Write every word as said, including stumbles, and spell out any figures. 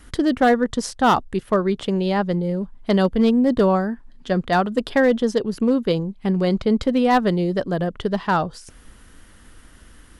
to the driver to stop before reaching the avenue, and opening the door, jumped out of the carriage as it was moving and went into the avenue that led up to the house.